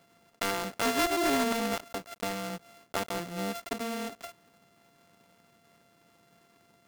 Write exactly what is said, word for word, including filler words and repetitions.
Um, I have a random question that there needs to be